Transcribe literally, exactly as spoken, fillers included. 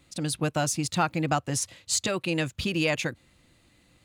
is with us. He's talking about this stoking of pediatric